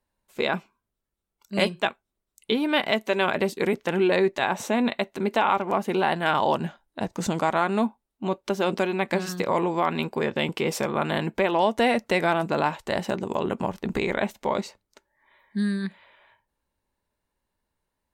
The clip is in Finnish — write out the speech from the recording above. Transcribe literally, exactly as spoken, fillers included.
Niin. Että ihme, että ne on edes yrittänyt löytää sen, että mitä arvoa sillä enää on, että kun se on karannut. Mutta se on todennäköisesti mm. ollut vaan niin kuin jotenkin sellainen pelote, ettei kannata lähteä sieltä Voldemortin piireistä pois. Mm.